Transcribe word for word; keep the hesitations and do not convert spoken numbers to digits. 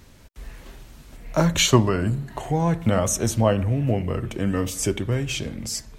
Actually, quietness is my normal mode in most situations.